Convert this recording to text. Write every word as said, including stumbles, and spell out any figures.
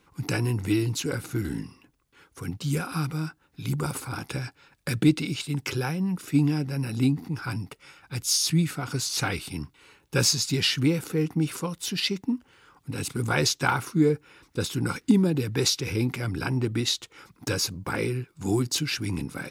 und deinen Willen zu erfüllen. Von dir aber, lieber Vater, erbitte ich den kleinen Finger deiner linken Hand als zwiefaches Zeichen, dass es dir schwerfällt, mich fortzuschicken, und als Beweis dafür, dass du noch immer der beste Henker im Lande bist und das Beil wohl zu schwingen weißt.